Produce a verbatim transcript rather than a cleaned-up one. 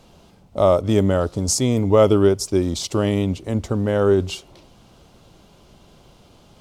uh, the American scene, whether it's the strange intermarriage